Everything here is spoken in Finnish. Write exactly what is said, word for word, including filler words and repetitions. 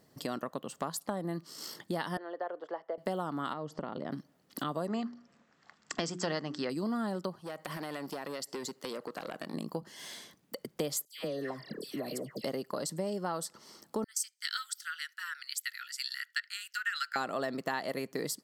on rokotusvastainen. Ja hän oli tarkoitus lähteä pelaamaan Australian avoimiin. Ja sitten se oli jotenkin jo junailtu, ja että hänelle nyt järjestyy sitten joku tällainen niin kuin testeillä ja erikoisveivaus, kun sitten Australian pääministeri oli silleen, että ei todellakaan ole mitään erityis